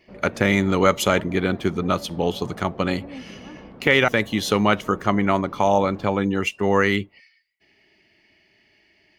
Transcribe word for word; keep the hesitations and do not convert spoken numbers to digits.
attain the website and get into the nuts and bolts of the company. Kate, thank you so much for coming on the call and telling your story.